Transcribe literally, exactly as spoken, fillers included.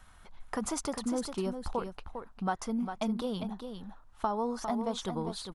consisted mostly of pork, mutton, and game, fowls and vegetables.